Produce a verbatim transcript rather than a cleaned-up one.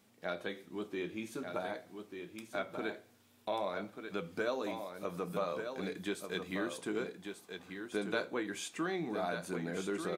I take with the adhesive I back. With the adhesive I put back. it on put it the belly on of the, the bow, and it just adheres to it. it just adheres then to that it. way your string rides in there. There's a